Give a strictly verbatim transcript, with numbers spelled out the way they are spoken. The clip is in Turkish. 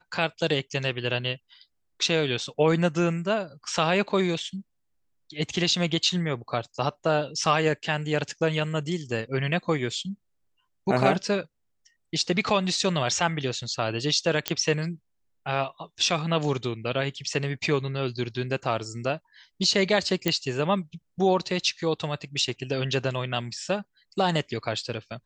kartları eklenebilir. Hani şey oluyorsun, oynadığında sahaya koyuyorsun. Etkileşime geçilmiyor bu kartla. Hatta sahaya kendi yaratıkların yanına değil de önüne koyuyorsun. Bu Aha. kartı işte bir kondisyonu var. Sen biliyorsun sadece. İşte rakip senin e, şahına vurduğunda, rakip senin bir piyonunu öldürdüğünde tarzında bir şey gerçekleştiği zaman bu ortaya çıkıyor otomatik bir şekilde önceden oynanmışsa lanetliyor karşı tarafı.